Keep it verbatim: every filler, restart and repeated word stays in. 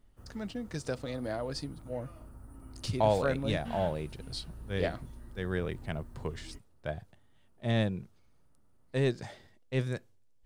convention? Because definitely Anime Iowa seems more kid all friendly. Yeah, all ages. They, yeah, they really kind of push that, and it if